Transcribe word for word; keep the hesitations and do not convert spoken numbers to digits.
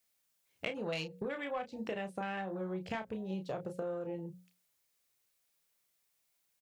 Anyway, we're rewatching Teresa. We're recapping each episode and